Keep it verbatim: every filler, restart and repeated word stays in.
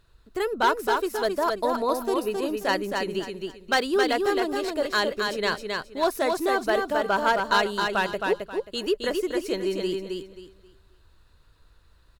చిత్రం బాక్సాఫీస్ వద్ద ఓ మోస్తరు విజయం సాధించింది మరియు లతా మంగేష్కర్ ఆలపించిన ఓ సజ్నా బర్ఖా బహార్ ఆయీ పాటకు ఇది ప్రసిద్ధి చెందింది.